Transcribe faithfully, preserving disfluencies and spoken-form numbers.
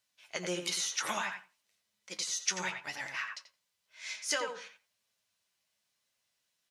And they destroy. They destroy where they're at. So